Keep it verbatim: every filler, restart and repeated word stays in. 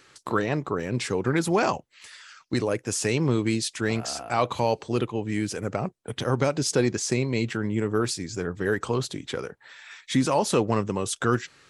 grand grandchildren as well. We like the same movies, drinks, uh, alcohol, political views, and about are about to study the same major in universities that are very close to each other. She's also one of the most